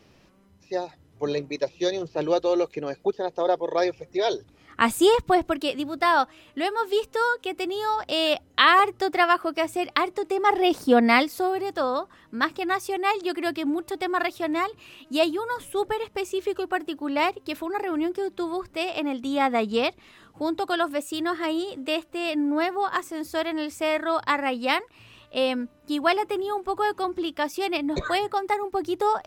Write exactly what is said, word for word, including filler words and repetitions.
Gracias por la invitación y un saludo a todos los que nos escuchan hasta ahora por Radio Festival. Así es, pues, porque, diputado, lo hemos visto que ha tenido eh, harto trabajo que hacer, harto tema regional sobre todo, más que nacional, yo creo que mucho tema regional, y hay uno súper específico y particular, que fue una reunión que tuvo usted en el día de ayer, junto con los vecinos ahí de este nuevo ascensor en el Cerro Arrayán, eh, que igual ha tenido un poco de complicaciones. ¿Nos puede contar un poquito